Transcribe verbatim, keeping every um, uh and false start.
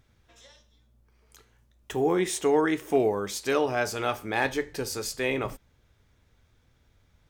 Toy Story four still has enough magic to sustain a